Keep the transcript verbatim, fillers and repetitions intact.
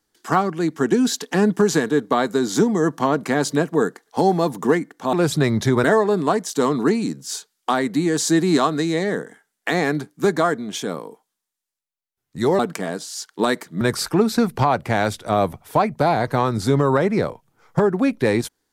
Proudly produced and presented by the Zoomer Podcast Network, home of great po- listening to Marilyn Lightstone Reads, Idea City on the Air, and The Garden Show. Your podcasts like an exclusive podcast of Fight Back on Zoomer Radio, heard weekdays